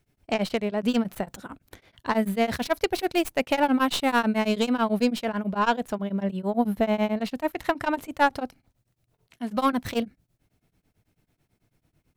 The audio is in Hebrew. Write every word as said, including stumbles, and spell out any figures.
של ילדים, et cetera. אז חשבתי פשוט להסתכל על מה שהמאיירים האהובים שלנו בארץ אומרים על איור, ולשתף איתכם כמה ציטטות. אז בואו נתחיל.